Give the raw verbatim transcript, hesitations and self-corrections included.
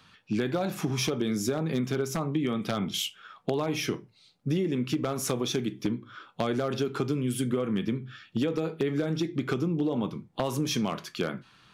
Legal fuhuşa benzeyen enteresan bir yöntemdir. Olay şu: diyelim ki ben savaşa gittim, aylarca kadın yüzü görmedim ya da evlenecek bir kadın bulamadım, azmışım artık yani.